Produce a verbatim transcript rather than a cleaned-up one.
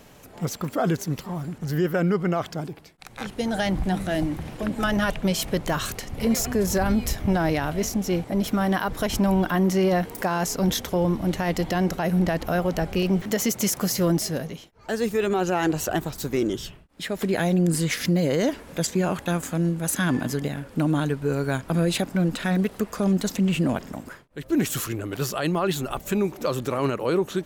Das kommt für alle zum Tragen. Also wir werden nur benachteiligt. Ich bin Rentnerin und man hat mich bedacht. Insgesamt, naja, wissen Sie, wenn ich meine Abrechnungen ansehe, Gas und Strom und halte dann dreihundert Euro dagegen, das ist diskussionswürdig. Also ich würde mal sagen, das ist einfach zu wenig. Ich hoffe, die einigen sich schnell, dass wir auch davon was haben, also der normale Bürger. Aber ich habe nur einen Teil mitbekommen, das finde ich in Ordnung. Ich bin nicht zufrieden damit. Das ist einmalig, so eine Abfindung, also dreihundert Euro